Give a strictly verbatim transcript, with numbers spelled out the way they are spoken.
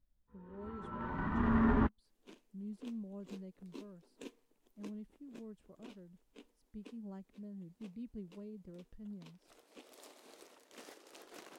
The warriors were marching in groups, musing more than they conversed, and when a few words were uttered, speaking like men who deeply weighed their opinions.